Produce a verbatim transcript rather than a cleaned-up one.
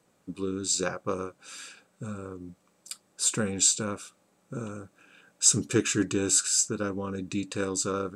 Blues, Zappa, um, strange stuff. Uh, some picture discs that I wanted details of,